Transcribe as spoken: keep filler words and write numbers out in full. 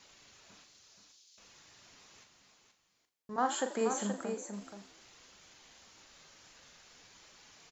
маша песенка